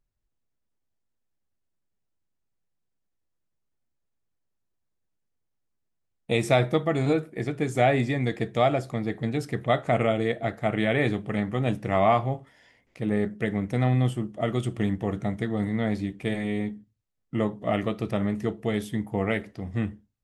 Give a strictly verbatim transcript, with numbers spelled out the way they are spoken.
Exacto, por eso, eso te estaba diciendo que todas las consecuencias que pueda acarrear, e- acarrear eso, por ejemplo, en el trabajo, que le pregunten a uno su- algo súper importante, bueno, y uno decir que lo, algo totalmente opuesto, incorrecto. Ujú.